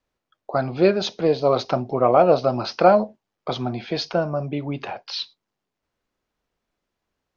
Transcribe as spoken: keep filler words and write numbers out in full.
Quan ve després de les temporalades de mestral, es manifesta amb ambigüitats.